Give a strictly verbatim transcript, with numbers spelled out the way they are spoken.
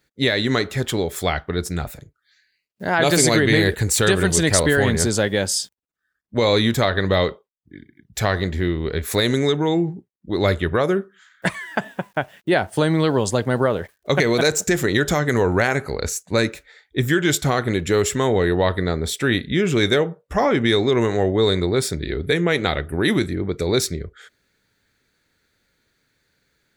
yeah, you might catch a little flack, but it's nothing. I nothing disagree. like being Maybe a conservative difference in California. Experiences, I guess. Well, are you talking about talking to a flaming liberal like your brother? Yeah, flaming liberals like my brother. Okay, well, that's different. You're talking to a radicalist. Like, if you're just talking to Joe Schmo while you're walking down the street, usually they'll probably be a little bit more willing to listen to you. They might not agree with you, but they'll listen to you.